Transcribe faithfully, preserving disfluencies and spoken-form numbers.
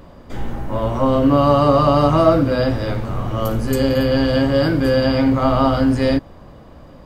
Ama ben kanzem ben kanzem